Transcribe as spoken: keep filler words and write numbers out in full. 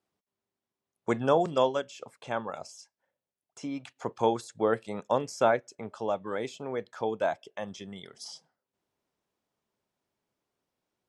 With no knowledge of cameras, Teague proposed working on-site in collaboration with Kodak engineers.